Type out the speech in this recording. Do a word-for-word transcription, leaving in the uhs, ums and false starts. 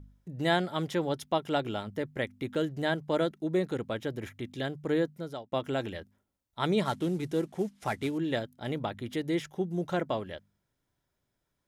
ज्ञान आमचें वचपाक लागलां तें प्रॅक्टिकल ज्ञान परत उबें करपाच्या दृश्टींतल्यान प्रयत्न जावपाक लागल्यात. आमी हातूंत भितर खूब फाटीं उरल्यात आनी बाकीचे देश खूब मुखार पावल्यात.